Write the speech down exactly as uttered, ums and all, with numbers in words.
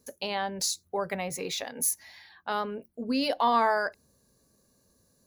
and organizations. Um, we are